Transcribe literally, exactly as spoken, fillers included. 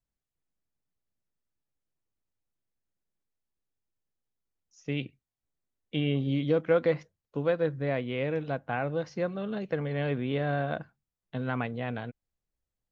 Sí, y yo creo que estuve desde ayer en la tarde haciéndola y terminé hoy día en la mañana.